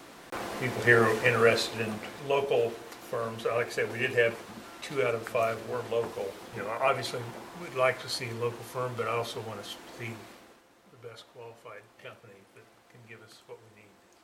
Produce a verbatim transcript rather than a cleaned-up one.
people here are interested in local firms. Like I said, we did have two out of five were local. You know, obviously we'd like to see a local firm, but I also want to see the best qualified company that can give us what we need.